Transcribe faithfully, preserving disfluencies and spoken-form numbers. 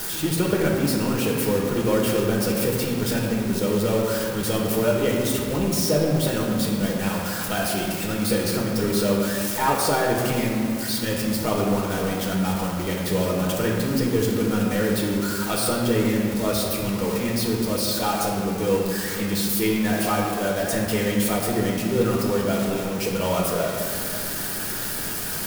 She was still picking up decent ownership for pretty large field events, like fifteen percent, I think, of the Zozo. We saw him before that. But yeah, he was twenty-seven percent owned we've seen right now last week. And like you said, he's coming through. So outside of Cam Smith, he's probably the one in that range I'm not going to be getting to all that much. But I do think there's a good amount of merit to uh, Sungjae in, plus if you want to go Answer, plus Scott's able to build and just staying that five, uh, that ten K range, five figure range. You really don't have to worry about ownership at all after that.